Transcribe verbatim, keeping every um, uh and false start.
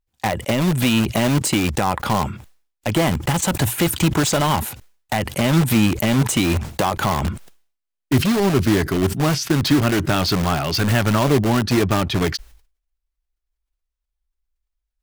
at m v m t dot com. Again, that's up to fifty percent off at m v m t dot com. If you own a vehicle with less than two hundred thousand miles and have an auto warranty about to expire,